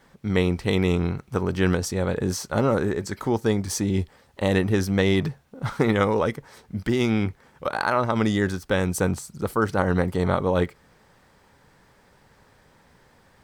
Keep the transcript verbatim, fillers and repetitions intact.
maintaining the legitimacy of it is, I don't know, it's a cool thing to see, and it has made, you know, like being, I don't know how many years it's been since the first Iron Man came out, but like